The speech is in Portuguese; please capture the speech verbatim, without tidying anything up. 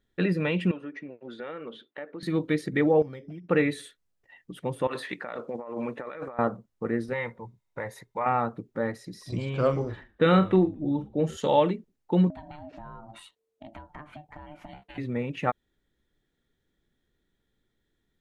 Felizmente, nos últimos anos, é possível perceber o aumento de preço. Os consoles ficaram com um valor muito elevado. Por exemplo, P S quatro, E ps cinco, ficamos. tanto o console como também os jogos. Então tá ficando, infelizmente,